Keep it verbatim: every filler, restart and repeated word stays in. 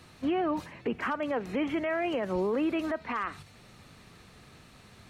You becoming a visionary and leading the pack.